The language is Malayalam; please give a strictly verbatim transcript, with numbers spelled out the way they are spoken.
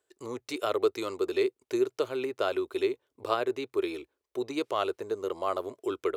നൂറ്റി അറുപത്തി ഒൻപതിലെ തീർത്ഥഹള്ളി താലൂക്കിലെ ഭാരതീപുരയിൽ പുതിയ പാലത്തിന്റെ നിർമ്മാണവും ഉൾപ്പെടും.